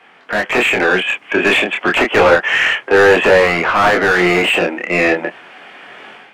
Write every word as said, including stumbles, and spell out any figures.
practitioners, physicians in particular, there is a high variation in